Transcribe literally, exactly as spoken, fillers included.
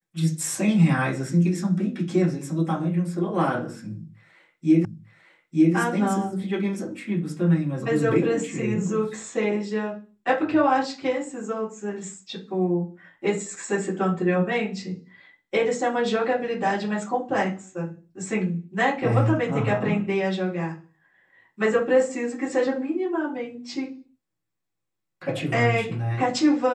de cem reais, assim, que eles são bem pequenos, eles são do tamanho de um celular, assim. E eles, e eles Ah, têm esses não. videogames antigos também, mas Mas alguns eu bem preciso que antigos. seja. É porque eu acho que esses outros, eles, tipo, esses que você citou anteriormente, eles têm uma jogabilidade mais complexa. Assim, né? Que eu vou É, também ter que aham. aprender a jogar. Mas eu preciso que seja minimamente Cativante, é, né? cativante